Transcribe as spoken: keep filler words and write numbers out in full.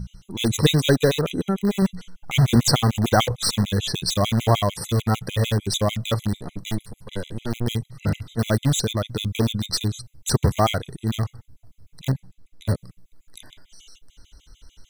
things like that. You know what I mean? Sometimes without some of that shit, so I know how it's still not to have it, so I'm definitely gonna be for that. You know what I mean? And, and like you said, like the ability to to provide it. You know. Yeah.